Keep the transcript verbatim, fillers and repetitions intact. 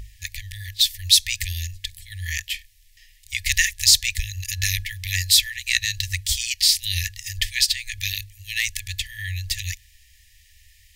that converts from SpeakOn to QuarterEdge. You connect the SpeakOn adapter by inserting it into the keyed slot and twisting about one eighth of a turn until it